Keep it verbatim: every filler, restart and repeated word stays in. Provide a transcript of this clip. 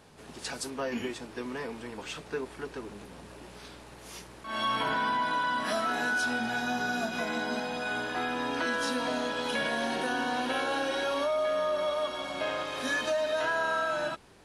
잦은 바이브레이션 때문에 음정이 막 샵되고 플랫되고 이런 게